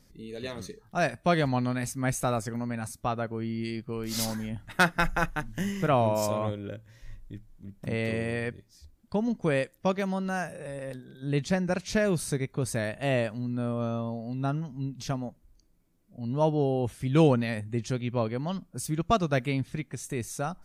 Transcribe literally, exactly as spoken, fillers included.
In italiano sì. Vabbè, Pokémon non è mai stata secondo me una spada con i nomi. Però non sono il, il, il eh, comunque Pokémon eh, Legend Arceus che cos'è? È un, un, un diciamo un nuovo filone dei giochi Pokémon sviluppato da Game Freak stessa,